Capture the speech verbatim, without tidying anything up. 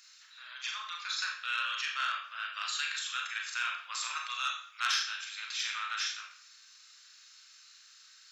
جناب دکتر صاحب راجع به بحثایی که صورت گرفته وضاحت دادن نشده، جزئیاتش را نشدم.